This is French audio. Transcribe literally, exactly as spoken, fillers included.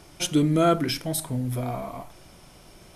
De meubles, je pense qu'on va